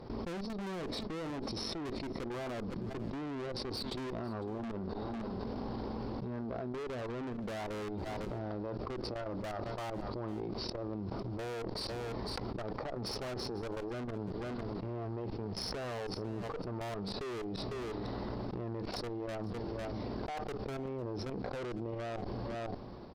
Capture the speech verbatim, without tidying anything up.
This is more experiment to see if you can run a Bedini S S G on a lumen. And I made a lumen battery uh, that puts out about five point eight seven volts by cutting slices of a lemon, lemon and making cells and putting them all in series. And it's a um, copper penny and a zinc coated nail. Uh,